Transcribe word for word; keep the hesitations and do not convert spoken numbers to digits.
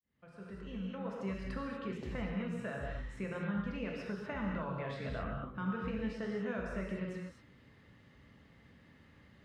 har suttit inlåst i ett turkiskt fängelse sedan han greps för fem dagar sedan. Han befinner sig i högsäkerhets...